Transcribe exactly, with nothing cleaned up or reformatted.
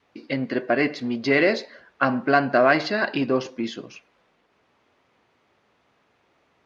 entre parets mitgeres amb planta baixa i dos pisos.